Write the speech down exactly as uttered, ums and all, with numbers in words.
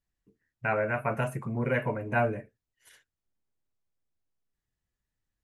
La verdad, fantástico, muy recomendable.